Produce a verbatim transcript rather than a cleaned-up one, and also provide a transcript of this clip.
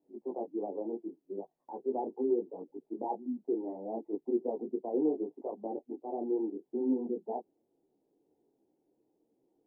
itu kajira vanotiziva asi vari kuedza kuti vadike nyaya yacho kuita kuti painozosvika kuparamende inyenge dzake